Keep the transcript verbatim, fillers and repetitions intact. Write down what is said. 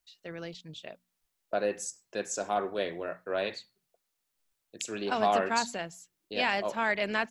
the relationship. But it's that's a hard way, right? It's really oh, hard. Oh, it's a process. Yeah, yeah it's oh. hard. And that's